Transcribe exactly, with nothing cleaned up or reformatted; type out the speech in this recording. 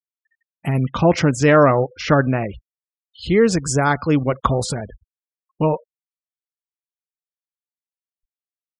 and Coltrezero Chardonnay. Here's exactly what Cole said. Well,